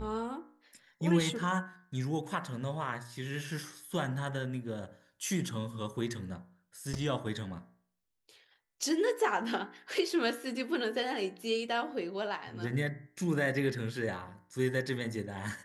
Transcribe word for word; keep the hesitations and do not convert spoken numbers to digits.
啊？因为为什么？它你如果跨城的话，其实是算它的那个去程和回程的，司机要回程嘛。真的假的？为什么司机不能在那里接一单回过来呢？人家住在这个城市呀，所以在这边接单。